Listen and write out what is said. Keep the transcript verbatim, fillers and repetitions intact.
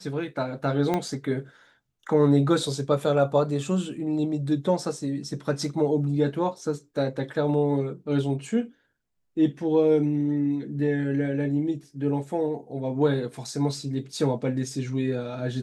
C'est vrai, t'as, t'as raison, c'est que quand on est gosse, on sait pas faire la part des choses. Une limite de temps, ça, c'est c'est pratiquement obligatoire. Ça, t'as, t'as clairement euh, raison dessus. Et pour euh, des- la, la limite de l'enfant, on va, ouais, forcément, s'il est petit, on va pas le laisser jouer à, à